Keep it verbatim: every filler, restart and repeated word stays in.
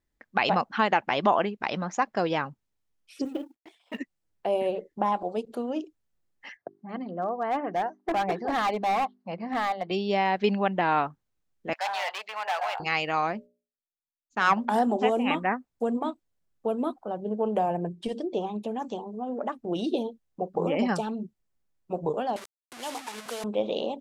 Bảy Bảy. màu thôi, đặt bảy bộ đi, bảy màu sắc cầu vồng. Ê, ba bộ váy cưới. Má này lố quá rồi đó. Qua ngày thứ hai đi bé. Ngày thứ hai là đi uh, VinWonder. Là coi như là đi VinWonder có một ngày rồi. Xong. À, mà quên mất, đó. quên mất, quên mất là VinWonder là mình chưa tính tiền ăn cho nó, tiền ăn nó đắt quỷ vậy. Một bữa vậy là một trăm, một bữa là nếu mà ăn cơm rẻ rẻ